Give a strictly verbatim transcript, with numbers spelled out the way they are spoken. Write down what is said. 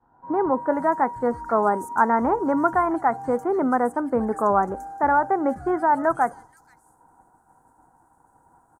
ముక్కలుగా కట్ చేసుకోవాలి. అలానే నిమ్మకాయని కట్ చేసి నిమ్మరసం పిండుకోవాలి. తర్వాత మిక్సీ జార్లో కట్